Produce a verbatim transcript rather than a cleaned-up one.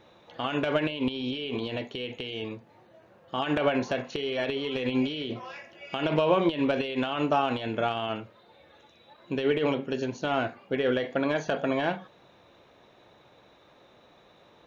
ஆண்டவனே நீ ஏன் என கேட்டேன். ஆண்டவன் சற்றே அருகில் நெருங்கி அனுபவம் என்பதே நான் தான் என்றான். இந்த வீடியோ உங்களுக்கு பிடிச்சிருந்துச்சுன்னா வீடியோவை லைக் பண்ணுங்கள், ஷேர் பண்ணுங்கள்.